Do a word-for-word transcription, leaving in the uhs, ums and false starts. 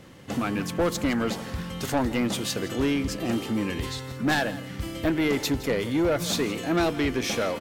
minded sports gamers to form game-specific leagues and communities. Madden, N B A two K, U F C, M L B The Show,